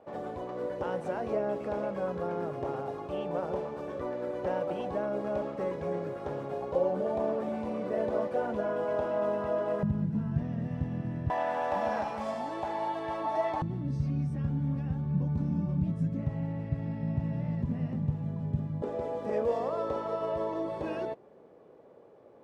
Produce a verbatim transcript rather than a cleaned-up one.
鮮やかなまま今旅立ってゆく思い出のかな